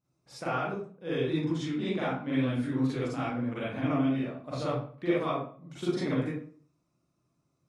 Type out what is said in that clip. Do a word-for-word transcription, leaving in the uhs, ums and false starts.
startet øh, impulsivt en gang med en eller anden fyr, hun til at snakke med, hvordan han onanerer, og så derfra, så tænker man, det,